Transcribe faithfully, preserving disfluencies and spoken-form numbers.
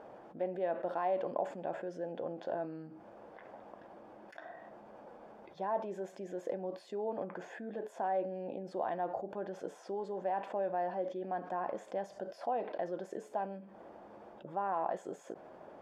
wenn wir bereit und offen dafür sind und ähm, ja, dieses, dieses Emotionen und Gefühle zeigen in so einer Gruppe, das ist so, so wertvoll, weil halt jemand da ist, der es bezeugt. Also das ist dann wahr. Es ist